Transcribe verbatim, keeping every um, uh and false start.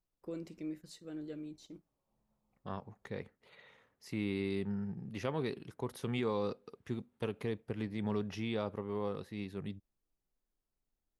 conti che mi facevano gli amici. Ah, ok. Sì, mh, diciamo che il corso mio, più perché per l'etimologia, proprio sì, sono i